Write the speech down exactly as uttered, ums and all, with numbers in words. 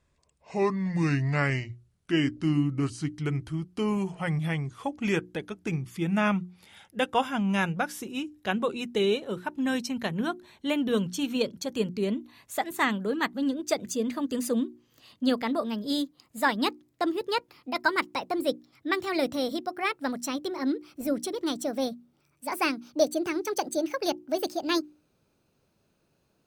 Hơn mười ngày kể từ đợt dịch lần thứ tư hoành hành khốc liệt tại các tỉnh phía Nam, đã có hàng ngàn bác sĩ, cán bộ y tế ở khắp nơi trên cả nước lên đường chi viện cho tiền tuyến, sẵn sàng đối mặt với những trận chiến không tiếng súng. Nhiều cán bộ ngành y, giỏi nhất, tâm huyết nhất đã có mặt tại tâm dịch, mang theo lời thề Hippocrates và một trái tim ấm dù chưa biết ngày trở về. Rõ ràng để chiến thắng trong trận chiến khốc liệt với dịch hiện nay,